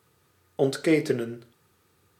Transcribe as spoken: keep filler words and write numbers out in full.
ontketenen